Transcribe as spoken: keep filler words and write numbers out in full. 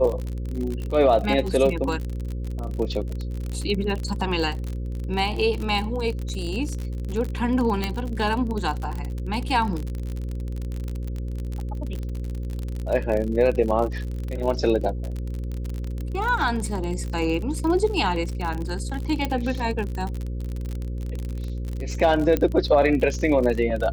कोई बात नहीं, चलो तुम हाँ पूछो कुछ। ये भी अच्छा मिला है। मैं ए, मैं हूँ एक चीज जो ठंड होने पर गर्म हो जाता है, मैं क्या हूँ? अरे मेरा दिमाग कहीं और चले जाता है। क्या आंसर है इसका? ये मुझे समझ नहीं आ रहा इसके आंसर। चल ठीक है, तब भी ट्राई करते हैं। इसका आंसर तो कुछ और इंटरेस्टिंग होना चाहिए था।